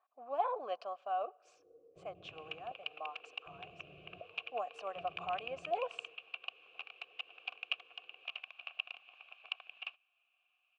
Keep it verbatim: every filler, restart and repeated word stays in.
"Well, little folks," said Julia in mock surprise, "what sort of a party is this?"